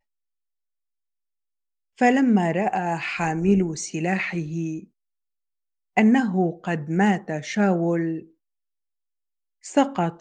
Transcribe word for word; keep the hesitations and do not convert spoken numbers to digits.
فلما رأى حاملو سلاحه أنه قد مات شاول سقط